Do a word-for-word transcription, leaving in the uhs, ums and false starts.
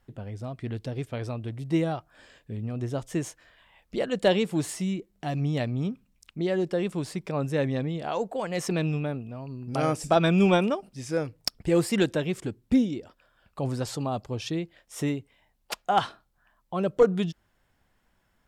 Et par exemple, il y a le tarif, par exemple, de l'U D A, l'Union des artistes. Puis il y a le tarif aussi ami-ami. Mais il y a le tarif aussi quand on dit ami-ami. Ah, au quoi on est, c'est même nous-mêmes. Non, non ben, c'est pas même nous-mêmes, non? C'est ça. Puis il y a aussi le tarif le pire qu'on vous a sûrement approché. C'est, ah, on n'a pas de budget.